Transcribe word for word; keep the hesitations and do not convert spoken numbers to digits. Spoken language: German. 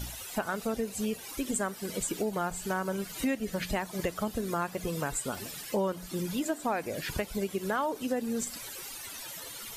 verantwortet sie die gesamten S E O-Maßnahmen für die Verstärkung der Content-Marketing-Maßnahmen. Und in dieser Folge sprechen wir genau über News